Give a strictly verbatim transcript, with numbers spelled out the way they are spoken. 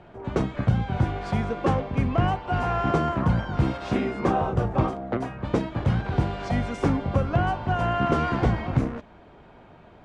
She's a funky mother. She's mother funk. She's a super lover.